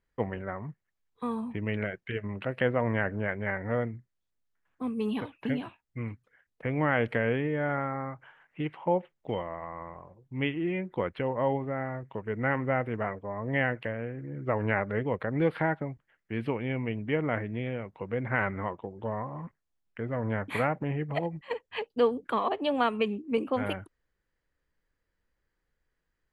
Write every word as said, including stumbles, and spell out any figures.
của mình lắm, Ờ, thì mình lại tìm các cái dòng nhạc nhẹ nhàng hơn. ờ, mình hiểu, mình Thế, hiểu. ừ. Thế ngoài cái à, hip hop của Mỹ, của châu Âu ra, của Việt Nam ra, thì bạn có nghe cái dòng nhạc đấy của các nước khác không? Ví dụ như mình biết là hình như của bên Hàn họ cũng có cái dòng nhạc rap với hip hop. Đúng có, nhưng mà mình mình không thích. À,